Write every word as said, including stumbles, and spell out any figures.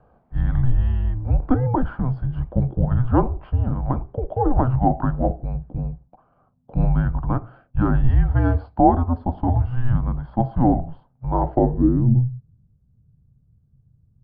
ele não tem mais chance de concorrer. Já não tinha, mas não concorre mais de igual para igual com, com, com o negro, né? E aí vem a história da sociologia, né? Dos sociólogos na favela.